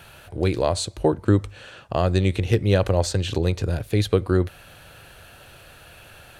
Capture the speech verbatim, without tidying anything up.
weight loss support group, uh, then you can hit me up and I'll send you the link to that Facebook group.